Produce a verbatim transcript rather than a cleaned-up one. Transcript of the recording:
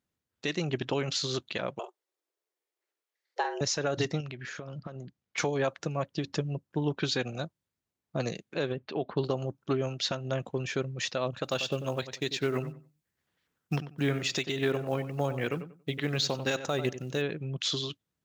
Dediğin gibi doyumsuzluk ya bu. Ben mesela dediğim gibi şu an hani çoğu yaptığım aktivite mutluluk üzerine. Hani evet okulda mutluyum, senden konuşuyorum, işte arkadaşlarımla vakit geçiriyorum. Mutluyum, işte geliyorum oyunumu oynuyorum. E, günün sonunda yatağa girdiğimde mutsuz